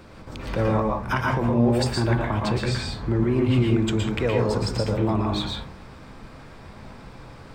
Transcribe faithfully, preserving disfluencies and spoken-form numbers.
There are aquamorphs and aquatics, marine humans with gills instead of lungs.